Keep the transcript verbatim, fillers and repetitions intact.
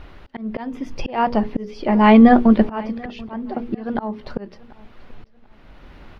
Ein ganzes Theater für sich alleine und er wartet gespannt auf ihren Auftritt.